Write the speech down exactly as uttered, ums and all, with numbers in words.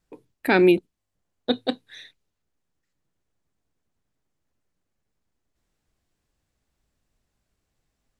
Camila.